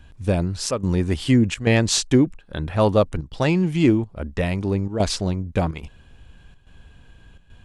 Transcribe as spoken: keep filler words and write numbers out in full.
Then suddenly the huge man stooped and held up in plain view a dangling wrestling dummy.